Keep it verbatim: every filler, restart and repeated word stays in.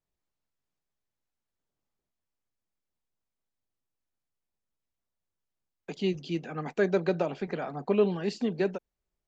اكيد اكيد، انا محتاج ده بجد على فكره. انا كل اللي ناقصني بجد